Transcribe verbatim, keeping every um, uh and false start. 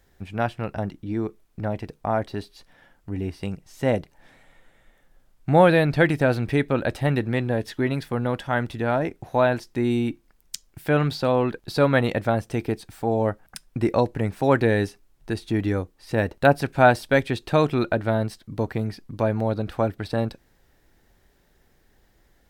International and United Artists releasing said. More than thirty thousand people attended midnight screenings for No Time to Die, whilst the film sold so many advance tickets for the opening four days, the studio said. That surpassed Spectre's total advanced bookings by more than twelve percent.